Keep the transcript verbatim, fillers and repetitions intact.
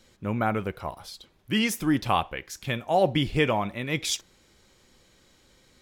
no matter the cost. These three topics can all be hit on in extreme